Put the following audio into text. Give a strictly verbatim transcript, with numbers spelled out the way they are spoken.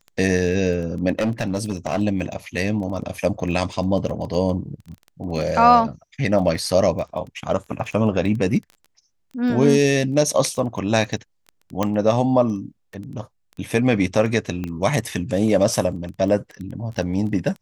آه، من امتى الناس بتتعلم من الافلام، وما الافلام كلها محمد رمضان اه. وهنا ميسرة بقى ومش عارف الافلام الغريبة دي، امم. والناس اصلا كلها كده، وان ده هم ال... ال- الفيلم بيتارجت الواحد في المية مثلا من البلد اللي مهتمين بده.